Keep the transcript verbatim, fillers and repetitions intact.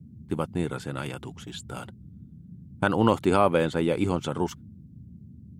ottivat Niirasen ajatuksistaan. Hän unohti haaveensa ja ihonsa rus...